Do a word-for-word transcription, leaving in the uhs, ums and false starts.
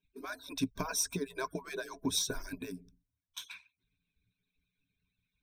Kimanyi nti Paska erina kubeerayo ku Sande?